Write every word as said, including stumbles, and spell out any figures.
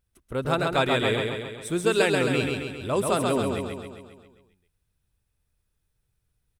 ప్రధాన కార్యాలయం స్విట్జర్లాండ్లోని లౌసాన్లో ఉంది.